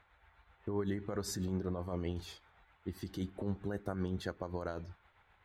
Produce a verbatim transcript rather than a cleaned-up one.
Eu olhei para o cilindro novamente e fiquei completamente apavorado.